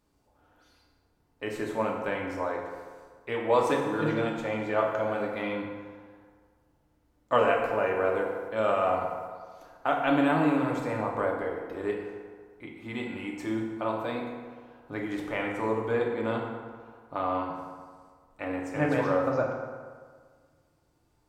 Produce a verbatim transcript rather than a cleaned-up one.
it's just one of the things, like, it wasn't really going to change the outcome of the game, or that play, rather. Uh, I, I mean, I don't even understand why Bradbury did it. He, he didn't need to, I don't think. I think he just panicked a little bit, you know? Um, and it's, and it's rough. How's that?